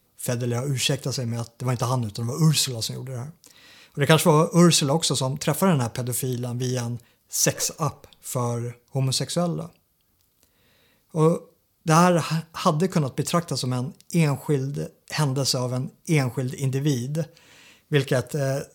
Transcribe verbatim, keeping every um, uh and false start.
Federley har ursäktat sig med att det var inte han utan det var Ursula som gjorde det här. Och det kanske var Ursula också som träffade den här pedofilen via en sexapp för homosexuella. Och det här hade kunnat betraktas som en enskild händelse av en enskild individ. Vilket eh,